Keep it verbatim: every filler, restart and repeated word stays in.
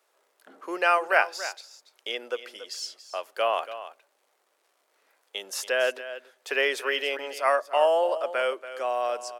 who now rest in the peace of God. Instead, today's readings are all about God's